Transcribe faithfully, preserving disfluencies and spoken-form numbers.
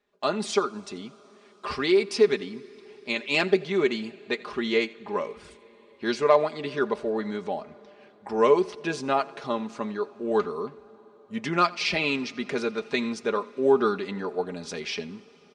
uncertainty, creativity, and ambiguity that create growth. Here's what I want you to hear before we move on. Growth does not come from your order. You do not change because of the things that are ordered in your organization.